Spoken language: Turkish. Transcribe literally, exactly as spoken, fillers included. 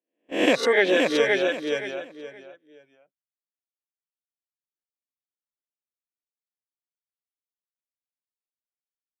Çok acayip bir yer, çok acayip bir yer, ya. Bir yer, ya. Bir yer, ya.